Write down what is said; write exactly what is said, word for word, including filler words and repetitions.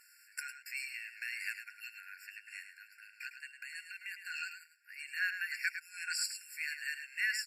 يحبوا يرسموا فيها الناس